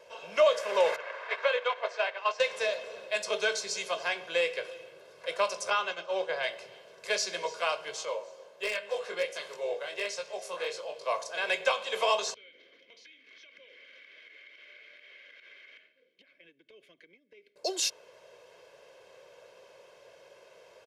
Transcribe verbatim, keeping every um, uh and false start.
Nooit verloren. Ik wil u nog wat zeggen. Als ik de introductie zie van Henk Bleker. Ik had de tranen in mijn ogen, Henk. Christendemocraat Buurso. Jij hebt ook gewikt en gewogen. En jij staat ook voor deze opdracht. En, en ik dank jullie voor alle steun. Maxime, chapeau. Ja, en het betoog van Camille deed ons...